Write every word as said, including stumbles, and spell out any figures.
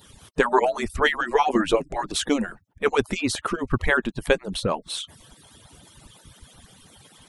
There were only three revolvers on board the schooner, and with these the crew prepared to defend themselves.